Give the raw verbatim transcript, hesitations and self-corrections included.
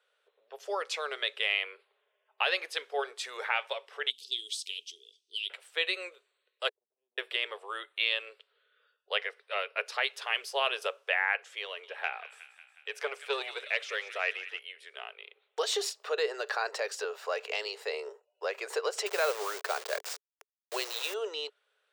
before a tournament game, I think it's important to have a pretty clear schedule. Like, fitting a game of Root in, like, a, a, a tight time slot is a bad feeling to have. It's going to fill you with extra anxiety that you do not need. Let's just put it in the context of, like, anything. Like, instead, let's take it out of a Root context. When you need